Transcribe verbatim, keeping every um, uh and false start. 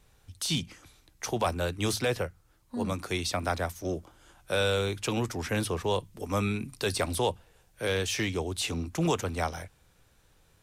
季出版的 newsletter， 我们可以向大家服务。呃，正如主持人所说，我们的讲座呃是有请中国专家来。